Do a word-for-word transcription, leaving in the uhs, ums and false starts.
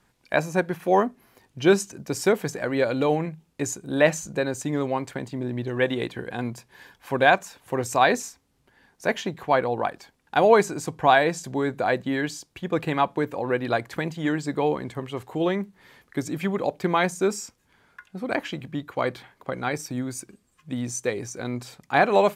As I said before, just the surface area alone is less than a single one hundred twenty millimeter radiator, and for that, for the size, it's actually quite alright. I'm always surprised with the ideas people came up with already like twenty years ago in terms of cooling, because if you would optimize this, this would actually be quite, quite nice to use these days. And I had a lot of